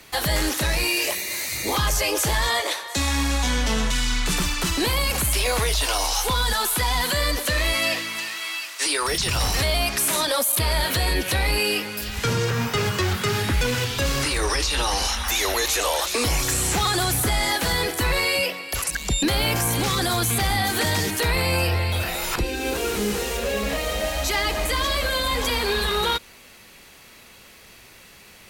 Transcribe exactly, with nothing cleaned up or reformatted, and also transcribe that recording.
seven three Washington Mix the original one oh seven three The original Mix one oh seven three The original The original Mix one oh seven three Mix one oh seven three Jack Diamond in the morning.